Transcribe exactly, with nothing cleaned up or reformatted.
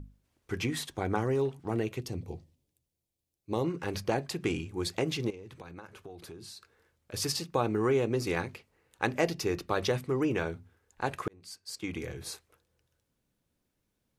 Produced by Mariel Runacre Temple. Mum and Dad-to-Be was engineered by Matt Walters, assisted by Maria Miziak, and edited by Jeff Marino at Quince Studios.